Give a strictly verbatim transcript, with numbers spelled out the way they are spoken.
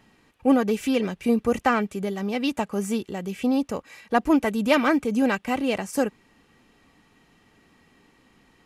Uno dei film più importanti della mia vita, così l'ha definito, la punta di diamante di una carriera sorprendente.